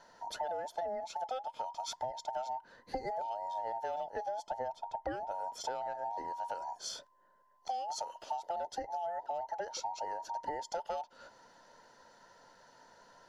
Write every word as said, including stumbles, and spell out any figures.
Today's finish of a dedicated sports division, here behind him there are others devoted to branding, staying and live events. The A S I C has been a techno-European production chain for the past decade.